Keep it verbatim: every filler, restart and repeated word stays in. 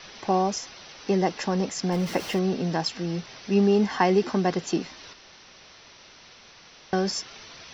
Paul's electronics manufacturing industry remained highly competitive.